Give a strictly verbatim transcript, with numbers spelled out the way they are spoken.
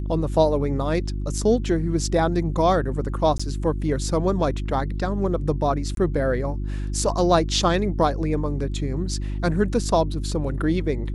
On the following night, a soldier who was standing guard over the crosses for fear someone might drag down one of the bodies for burial saw a light shining brightly among the tombs and heard the sobs of someone grieving.